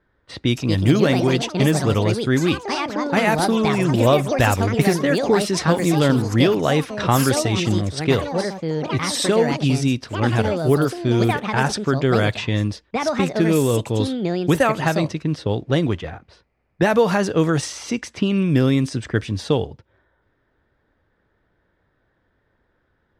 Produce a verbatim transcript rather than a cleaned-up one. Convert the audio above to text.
speaking a new language in as little as three weeks. I absolutely love Babbel because their courses help me learn real-life conversational skills. It's so easy to learn how to order food, ask for directions, speak to the locals without having to consult language apps. Babbel has over sixteen million subscriptions sold.